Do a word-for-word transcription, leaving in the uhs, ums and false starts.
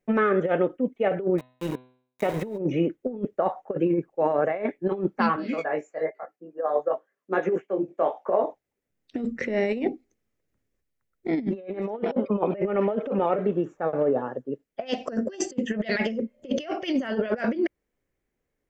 mangiano tutti adulti, ci aggiungi un tocco di liquore, non tanto mm-hmm. da essere fastidioso, ma giusto un tocco. Ok. Viene molto, vengono molto morbidi i savoiardi. Ecco, e questo è il problema, che, perché ho pensato probabilmente